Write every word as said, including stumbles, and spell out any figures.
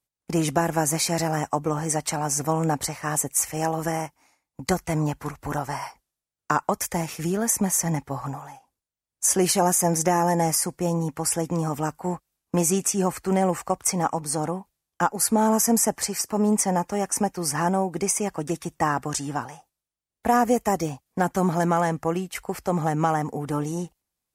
když barva zešeřelé oblohy začala zvolna přecházet z fialové do temně purpurové. A od té chvíle jsme se nepohnuli. Slyšela jsem vzdálené supění posledního vlaku, mizícího v tunelu v kopci na obzoru, a usmála jsem se při vzpomínce na to, jak jsme tu s Hanou kdysi jako děti tábořívali. Právě tady, na tomhle malém políčku, v tomhle malém údolí,